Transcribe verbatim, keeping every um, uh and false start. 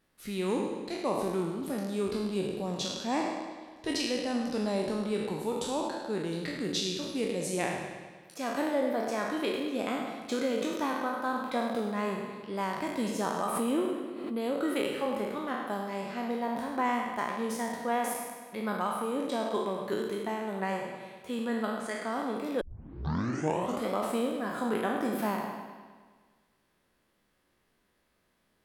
phiếu, cách bỏ phiếu đúng và nhiều thông điệp quan trọng khác. Thưa chị Lê Tâm, tuần này thông điệp của Vote Talk gửi đến các cử tri gốc Việt là gì ạ? Chào Khánh Linh và chào quý vị khán giả. Chủ đề chúng ta quan tâm trong tuần này là cách tùy chọn bỏ phiếu. Nếu quý vị không thể có mặt vào ngày hai mươi lăm tháng ba tại New South Wales để mà bỏ phiếu cho cuộc bầu cử tiểu bang lần này, thì mình vẫn sẽ có những cái lựa chọn có thể bỏ phiếu mà không bị đóng tiền phạt.